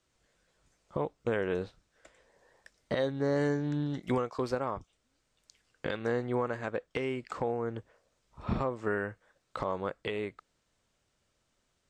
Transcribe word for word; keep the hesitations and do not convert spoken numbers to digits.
Oh, there it is. And then you want to close that off. And then you want to have an A colon hover, comma, A